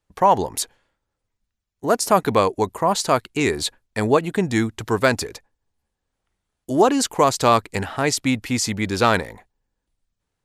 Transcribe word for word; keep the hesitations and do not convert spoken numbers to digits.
Problems. Let's talk about what crosstalk is and what you can do to prevent it. What is crosstalk in high-speed P C B designing?